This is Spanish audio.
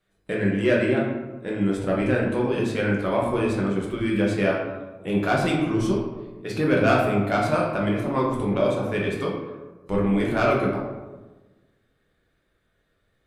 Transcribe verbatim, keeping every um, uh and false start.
en el día a día, en nuestra vida, en todo, ya sea en el trabajo, ya sea en los estudios, ya sea en casa incluso. Es que es verdad, en casa también estamos acostumbrados a hacer esto, por muy raro que